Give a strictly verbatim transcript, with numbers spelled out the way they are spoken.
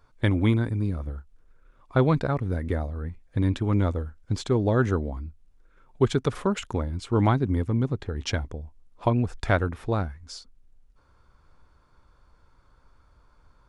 and Weena in the other. I went out of that gallery and into another and still larger one, which at the first glance reminded me of a military chapel, hung with tattered flags.